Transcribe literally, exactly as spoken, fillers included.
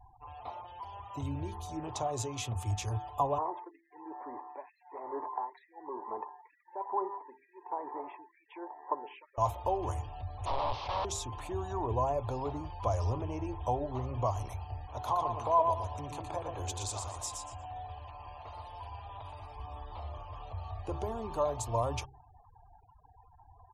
The unique unitization feature allows for the industry's best standard axial movement to separate the unitization feature from the shutoff O-ring. Superior reliability by eliminating O-ring binding, a common problem in competitors' designs. The bearing guard's large